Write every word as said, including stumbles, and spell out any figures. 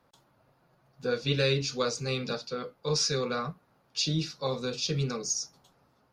The village was named after Osceola, chief of the Seminoles.